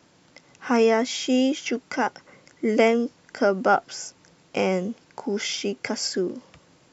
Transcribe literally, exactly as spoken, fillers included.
Hiyashi Chuka Lamb Kebabs and Kushikatsu